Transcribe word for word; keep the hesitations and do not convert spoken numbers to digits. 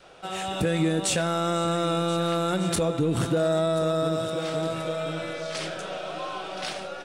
پی چند تا دختر